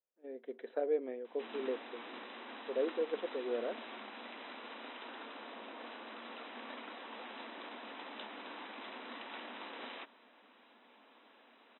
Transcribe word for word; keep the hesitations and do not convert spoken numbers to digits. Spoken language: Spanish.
eh, que, que sabe medio coco y leche. Por ahí creo que eso te ayudará.